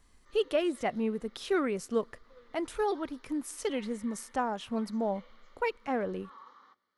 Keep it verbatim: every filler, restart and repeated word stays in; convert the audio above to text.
He gazed at me with a curious look, and twirled what he considered his moustache once more, quite airily.